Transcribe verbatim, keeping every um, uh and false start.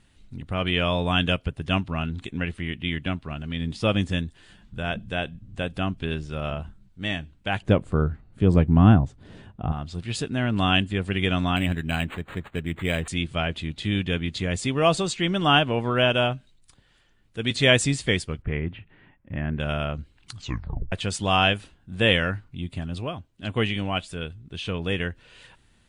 You're probably all lined up at the dump run, getting ready for your do your dump run. I mean, in Southington, that that that dump is uh, man backed up for feels like miles. Um, so if you're sitting there in line, feel free to get online, eight hundred nine six six W T I C, five two two W T I C. We're also streaming live over at uh, W T I C's Facebook page, and uh, so catch us live there. You can as well, and of course you can watch the the show later.